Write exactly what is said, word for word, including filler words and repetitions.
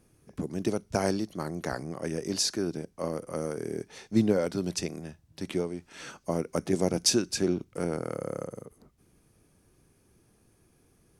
på. Men det var dejligt mange gange, og jeg elskede det, og, og øh, vi nørdede med tingene. Det gjorde vi. Og, og det var der tid til... Øh,